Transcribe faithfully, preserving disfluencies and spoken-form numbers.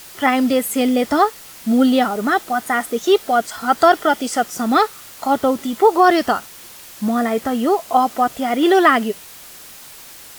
Prime day सेलले त मूल्यहरूमा पचासदेखि पचहत्तर प्रतिशतसम्म कटौती पो गर्यो त। मलाई त यो अपत्यारिलो लाग्यो।